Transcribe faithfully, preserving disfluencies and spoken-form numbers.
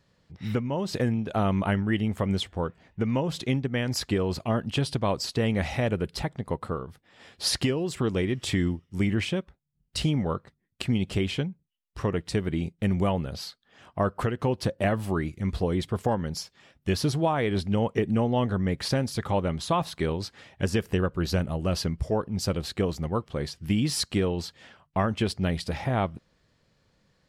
The most, and um, I'm reading from this report, the most in-demand skills aren't just about staying ahead of the technical curve. Skills related to leadership, teamwork, communication, productivity, and wellness are critical to every employee's performance. This is why it is no it no longer makes sense to call them soft skills as if they represent a less important set of skills in the workplace. These skills aren't just nice to have.